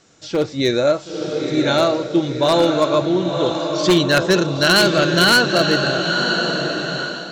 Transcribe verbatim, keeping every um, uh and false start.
sociedad tirado, tumbado, vagabundo, sin hacer nada, nada de nada.